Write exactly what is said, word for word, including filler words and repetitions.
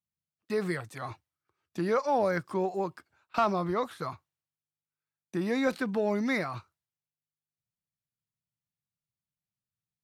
Det vet jag. Det gör A I K och Hammarby också. Det gör Göteborg med.